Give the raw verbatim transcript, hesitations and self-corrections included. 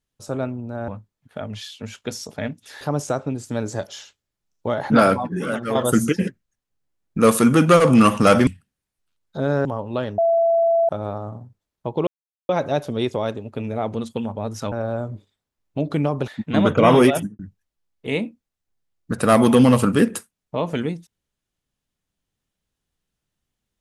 مثلا فمش مش قصه، فاهم؟ خمس ساعات ما نس- ما نزهقش، واحنا لا، اربعه اربعه لو في بس. البيت لو في البيت بقى بنروح لاعبين. آه مع اونلاين. ف فكل واحد قاعد في بيته عادي، ممكن نلعب وندخل مع بعض سوا. آه ممكن نقعد بال... انما الدومنه بتلعبوا ايه؟ بقى. ايه؟ بتلعبوا دومنا في البيت؟ اه في البيت.